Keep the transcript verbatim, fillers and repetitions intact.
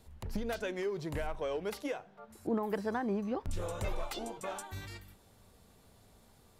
Sina time hiyo ujinga yako ya, umesikia? Unaongelea nani hivyo?